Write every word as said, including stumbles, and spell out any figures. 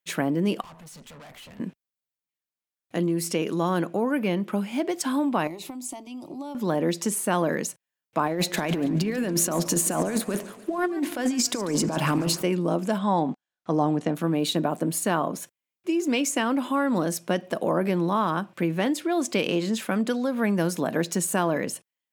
trend in the opposite direction. A new state law in Oregon prohibits homebuyers from sending love letters to sellers. Buyers try to endear themselves to sellers with warm and fuzzy stories about how much they love the home, along with information about themselves. These may sound harmless, but the Oregon law prevents real estate agents from delivering those letters to sellers.